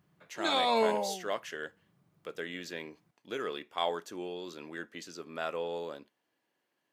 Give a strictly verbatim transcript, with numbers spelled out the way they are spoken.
no. kind of structure, but they're using literally power tools and weird pieces of metal, and